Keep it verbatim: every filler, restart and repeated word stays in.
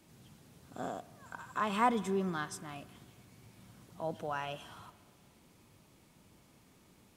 Uh, I had a dream last night. Oh boy.